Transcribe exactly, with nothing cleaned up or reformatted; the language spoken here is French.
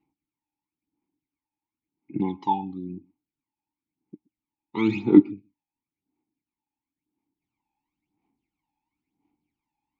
D'entendre, heu oui, OK.